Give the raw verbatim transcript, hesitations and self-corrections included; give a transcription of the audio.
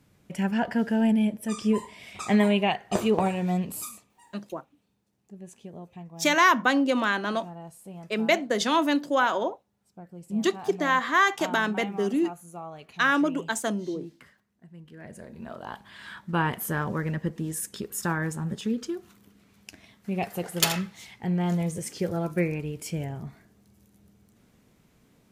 to have hot cocoa in it. So cute. And then we got a few ornaments. Quoi? This cute little penguin. Tiela bange mana no. Embed de Jean twenty-three o. Sparkly Santa. Jukita ha ke ba embed de rue. Like Amadou Assandoy. I think you guys already know that. But so we're going to put these cute stars on the tree too. We got six of them. And then there's this cute little birdie too.